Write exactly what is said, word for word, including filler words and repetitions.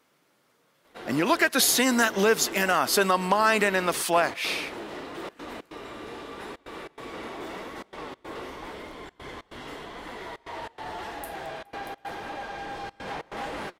And you look at the sin that lives in us, in the mind and in the flesh.